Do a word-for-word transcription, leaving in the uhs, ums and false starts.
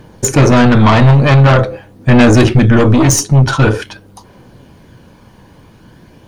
dass er seine Meinung ändert, wenn er sich mit Lobbyisten trifft.